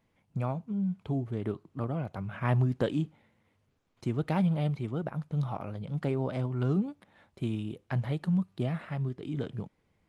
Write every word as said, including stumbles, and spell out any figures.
nhóm thu về được đâu đó là tầm hai mươi tỷ. Thì với cá nhân em thì với bản thân họ là những ca o lờ lớn thì anh thấy cái mức giá hai mươi tỷ lợi nhuận